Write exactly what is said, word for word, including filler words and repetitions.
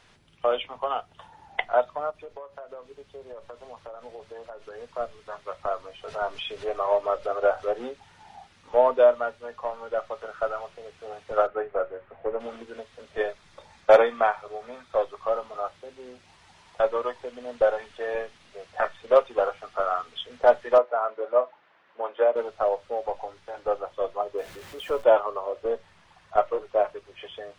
خواهش میکنم. عرض کنم که با تدابیری که ریاست محترم قوه قضاییه فرمودن و فرمایشات همیشگی مقام معظم رهبری، ما در مجموعه کانون دفاتر خدمات الکترونیکی قضایی وظیفه خودمون میدونستیم که برای محرومین سازوکار مناسبی تدارک ببینیم برای اینکه تفصیلاتی براشون فراهم بشه. این تفصیلات الحمدلله منجر به توافق با کمیته امداد و سازمان بهزیستی شد. در حال حاضر افراد تحت پوشش این